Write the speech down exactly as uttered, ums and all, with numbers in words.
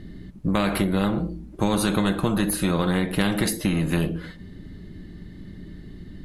Buckingham pose come condizione che anche Stevie